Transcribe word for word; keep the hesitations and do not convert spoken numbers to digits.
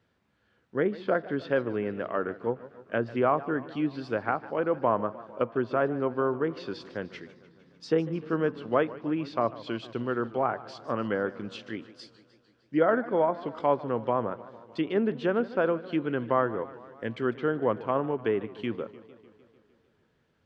Race factors heavily in the article, as the author accuses the half-white Obama of presiding over a racist country, saying he permits white police officers to murder blacks on American streets. The article also calls on Obama to end the genocidal Cuban embargo and to return Guantanamo Bay to Cuba.